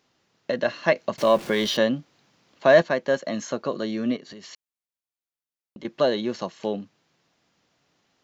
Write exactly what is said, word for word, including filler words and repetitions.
At the height of the operation, firefighters encircled the units with and deployed the use of foam.